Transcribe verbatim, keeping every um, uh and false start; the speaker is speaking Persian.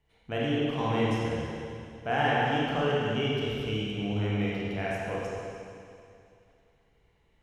ولی کامنت داره. بعد یه کار دیگه که خیلی مهمه که کسب باز